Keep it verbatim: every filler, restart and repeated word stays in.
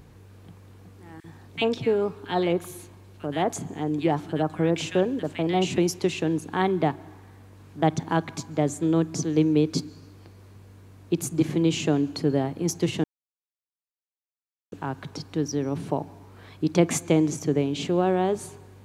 Thank you, Alex, for that, and yeah, for the correction. The financial institutions under that act does not limit its definition to the Institutions Act two oh four. It extends to the insurers,